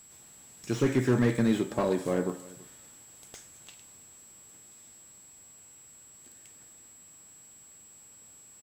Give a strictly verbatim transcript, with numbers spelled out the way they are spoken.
Just like if you're making these with polyfiber.